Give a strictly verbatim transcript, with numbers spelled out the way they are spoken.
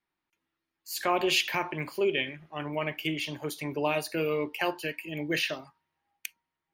Scottish Cup including, on one occasion hosting Glasgow Celtic in Wishaw.